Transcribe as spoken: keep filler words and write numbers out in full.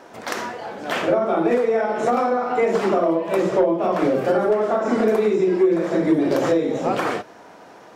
Rataneljä Saara Keskitalo Espoon Tapio. Tänä vuonna kaksikymmentäviisi yhdeksänkymmentäseitsemän.